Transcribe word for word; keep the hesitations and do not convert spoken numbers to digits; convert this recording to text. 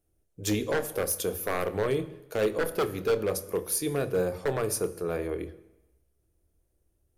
Ĝi oftas ĉe farmoj kaj ofte videblas proksime de homaj setlejoj.